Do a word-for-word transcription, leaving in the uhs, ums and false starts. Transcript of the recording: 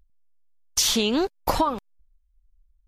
情况